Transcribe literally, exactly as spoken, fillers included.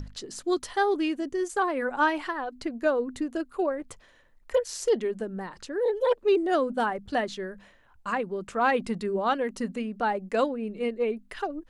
Just will tell thee the desire I have to go to the court. Consider the matter, and let me know thy pleasure. I will try to do honor to thee by going in a coat